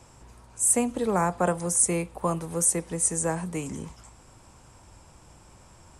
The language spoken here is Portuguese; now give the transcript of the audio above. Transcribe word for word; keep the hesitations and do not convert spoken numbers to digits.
sempre lá para você quando você precisar dele.